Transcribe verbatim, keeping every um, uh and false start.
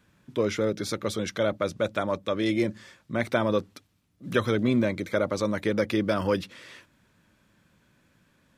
utolsó előtti szakaszon is Carapaz betámadta a végén, megtámadott gyakorlatilag mindenkit Carapaz annak érdekében, hogy